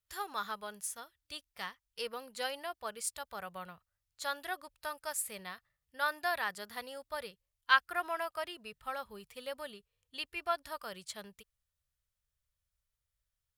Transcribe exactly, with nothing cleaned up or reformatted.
ବୌଦ୍ଧ ମହାବଂଶ, ଟୀକା ଏବଂ ଜୈନ ପରିଷ୍ଟପରବଣ, ଚନ୍ଦ୍ରଗୁପ୍ତଙ୍କ ସେନା ନନ୍ଦ ରାଜଧାନୀ ଉପରେ ଆକ୍ରମଣ କରି ବିଫଳ ହୋଇଥିଲେ ବୋଲି ଲିପିବଦ୍ଧ କରିଛନ୍ତି ।